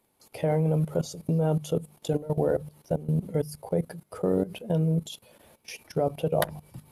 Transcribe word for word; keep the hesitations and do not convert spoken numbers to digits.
carrying an impressive amount of dinnerware. Then an earthquake occurred and she dropped it all.